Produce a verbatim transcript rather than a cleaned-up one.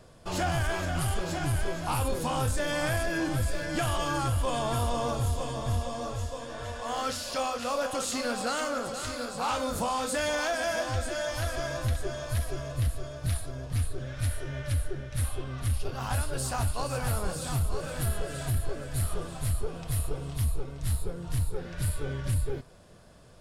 ابو فاضل یا عباس ماشاءالله به تو سینه زن ابو فاضل شده حرم به صفا ببینم